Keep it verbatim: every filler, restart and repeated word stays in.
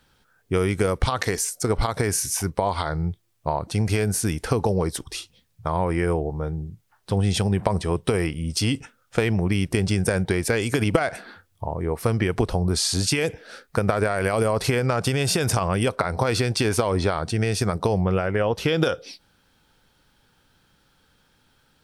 有一个 podcast， 这个 podcast 是包含哦，今天是以特攻为主题，然后也有我们中信兄弟棒球队以及飞牡蛎电竞战队在一个礼拜哦，有分别不同的时间跟大家来聊聊天。那今天现场啊，要赶快先介绍一下，今天现场跟我们来聊天的